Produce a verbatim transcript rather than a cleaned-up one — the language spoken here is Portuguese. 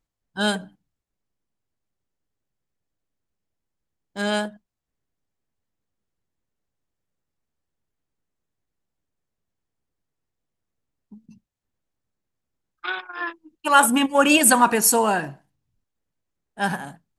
Ah, ah, que elas memorizam a pessoa. Aham.